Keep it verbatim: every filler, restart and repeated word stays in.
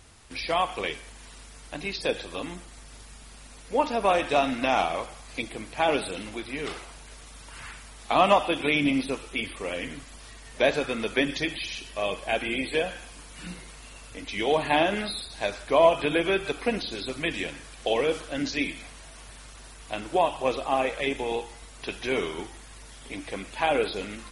sharply, and he said to them, "What have I done now in comparison with you? Are not the gleanings of Ephraim better than the vintage of Abiezer? Into your hands hath God delivered the princes of Midian, Oreb and Zeb. And what was I able to do in comparison